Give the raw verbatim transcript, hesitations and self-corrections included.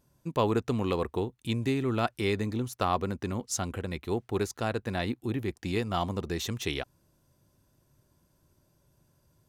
പൗരത്വമുള്ളവർക്കോ ഇന്ത്യയിലുള്ള ഏതെങ്കിലും സ്ഥാപനത്തിനോ സംഘടനയ്ക്കോ പുരസ്കാരത്തിനായി ഒരു വ്യക്തിയെ നാമനിർദ്ദേശം ചെയ്യാം.